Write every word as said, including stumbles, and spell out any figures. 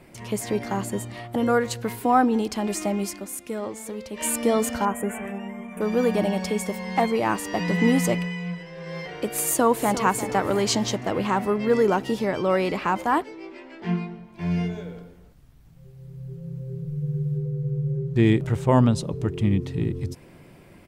history classes, and in order to perform you need to understand musical skills, so we take skills classes. We're really getting a taste of every aspect of music. It's so fantastic, that relationship that we have. We're really lucky here at Laurier to have that. The performance opportunity, it's